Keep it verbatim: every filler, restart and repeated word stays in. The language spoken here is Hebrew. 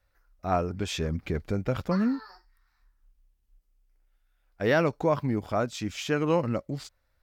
על בשם קפטן תחתונים. היה לו כוח מיוחד שאפשר לו לעוף